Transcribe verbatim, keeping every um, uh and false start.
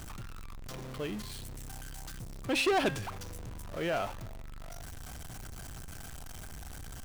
Please? My shed! Oh yeah.